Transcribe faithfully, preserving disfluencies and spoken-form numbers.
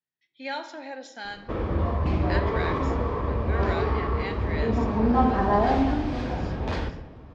He also had a son, Atrax, Megara, and Andreas.